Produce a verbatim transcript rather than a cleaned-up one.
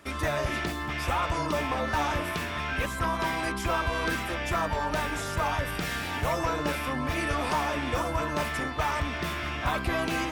day, trouble of my life. It's not only trouble, it's the trouble and strife. Nowhere left for me to hide, nowhere left to run. I can't even